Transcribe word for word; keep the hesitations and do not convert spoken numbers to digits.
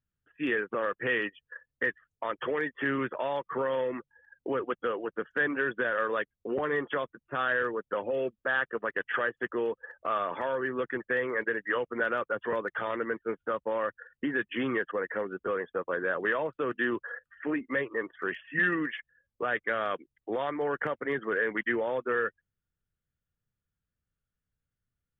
see it. It's on our page. It's on twenty-twos, all chrome, with, with the with the fenders that are like one inch off the tire, with the whole back of like a tricycle, uh, Harley looking thing. And then if you open that up, that's where all the condiments and stuff are. He's a genius when it comes to building stuff like that. We also do fleet maintenance for huge like um, lawnmower companies, and we do all their